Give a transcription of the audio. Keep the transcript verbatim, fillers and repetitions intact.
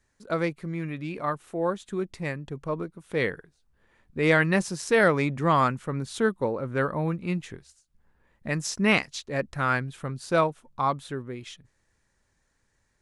of a community are forced to attend to public affairs, they are necessarily drawn from the circle of their own interests and snatched at times from self-observation.